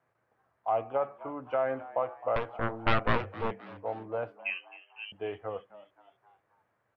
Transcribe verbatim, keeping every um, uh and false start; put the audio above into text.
I got two giant bug bites on my right leg from last week. They hurt.